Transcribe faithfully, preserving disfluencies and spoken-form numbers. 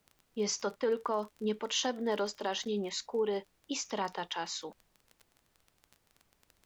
Jest to tylko niepotrzebne rozdrażnienie skóry i strata czasu.